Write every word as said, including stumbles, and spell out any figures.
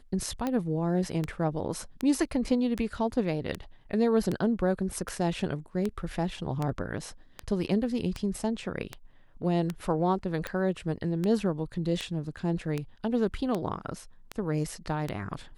In spite of wars and troubles, music continued to be cultivated, and there was an unbroken succession of great professional harpers, till the end of the eighteenth century, when, for want of encouragement in the miserable condition of the country under the penal laws, the race died out.